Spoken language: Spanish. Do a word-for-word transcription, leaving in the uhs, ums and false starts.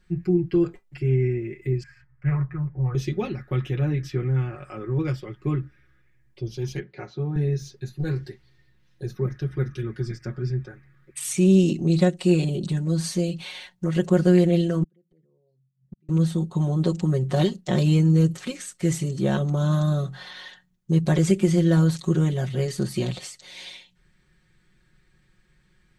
un punto que es peor que un- o es igual a cualquier adicción a, a drogas o alcohol. Entonces el caso es, es fuerte, es fuerte, fuerte lo que se está presentando. Sí, mira que yo no sé, no recuerdo bien el nombre. Vimos un, como un documental ahí en Netflix que se llama, me parece que es el lado oscuro de las redes sociales.